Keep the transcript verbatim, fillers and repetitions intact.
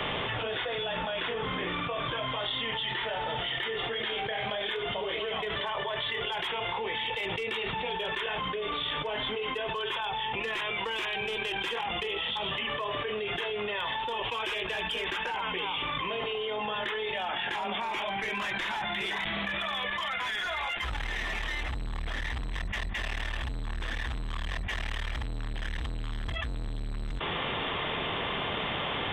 But say like my toothpick, fucked up, I'll shoot you sucker. Just bring me back my loot quick. Hit this hot, watch it lock up quick. And then it's to the block, bitch. Watch me double up. Now I'm running in the drop, bitch. I'm deep up in the game now, so far that I can't stop it. Money on my radar, I'm high up in my cockpit.